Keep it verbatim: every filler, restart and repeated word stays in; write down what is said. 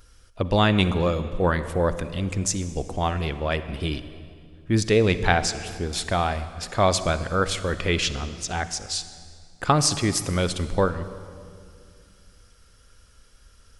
A blinding globe pouring forth an inconceivable quantity of light and heat, whose daily passage through the sky is caused by the Earth's rotation on its axis, constitutes the most important